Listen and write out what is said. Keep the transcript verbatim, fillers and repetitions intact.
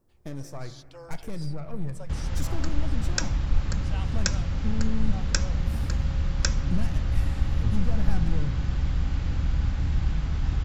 And it's like, Sturgis. I can't be like, oh yeah, it's like, just go get another job. South like, mm, not, you gotta have your